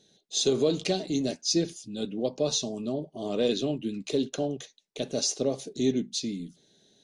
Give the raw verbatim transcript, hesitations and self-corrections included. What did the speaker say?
Ce volcan inactif ne doit pas son nom en raison d'une quelconque catastrophe éruptive.